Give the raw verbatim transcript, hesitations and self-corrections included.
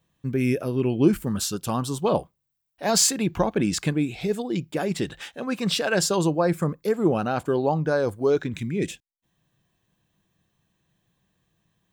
and be a little aloof from us at times as well. Our city properties can be heavily gated, and we can shut ourselves away from everyone after a long day of work and commute.